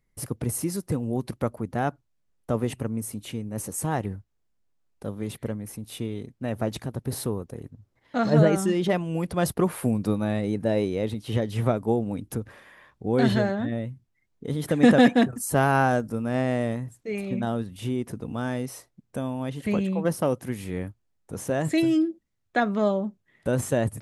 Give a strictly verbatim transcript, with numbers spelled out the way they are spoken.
que eu preciso ter um outro para cuidar, talvez para me sentir necessário, talvez para me sentir, né, vai de cada pessoa daí, né? Mas aí isso aí Aham, já é muito mais profundo, né? E daí a gente já divagou muito hoje, aham. né? E a gente também tá bem cansado, né? Sim, Final do dia e tudo mais. Então a gente pode sim, conversar outro dia, tá certo? sim, tá bom. Tá certo.